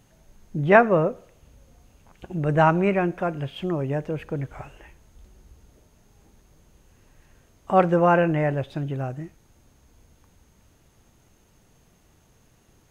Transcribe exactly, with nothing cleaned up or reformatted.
जब बादामी रंग का लहसुन हो जाए तो उसको निकाल लें और दोबारा नया लहसुन जला दें।